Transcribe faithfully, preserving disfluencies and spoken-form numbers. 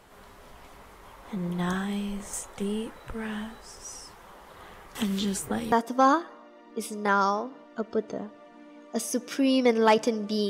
and nice deep breaths, and just let Sattva is now a Buddha, a supreme enlightened being.